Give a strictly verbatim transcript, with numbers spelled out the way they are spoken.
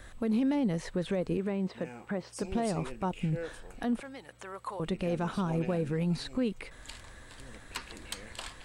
When Jimenez was ready, Rainsford now, pressed the play-off button, and for a minute the recorder gave a high, wavering squeak.